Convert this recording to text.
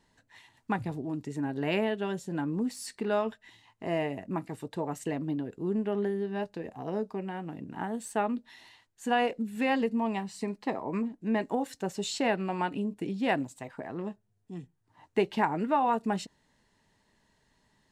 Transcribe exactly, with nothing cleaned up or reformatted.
Man kan få ont i sina leder, i sina muskler. Eh, man kan få torra slemhinnor i underlivet och i ögonen och i näsan. Så det är väldigt många symptom. Men ofta så känner man inte igen sig själv. Mm. Det kan vara att man